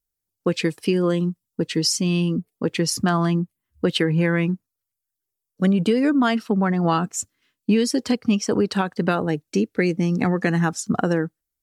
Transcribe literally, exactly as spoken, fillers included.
what you're feeling, what you're seeing, what you're smelling, what you're hearing. When you do your mindful morning walks, use the techniques that we talked about, like deep breathing, and we're going to have some other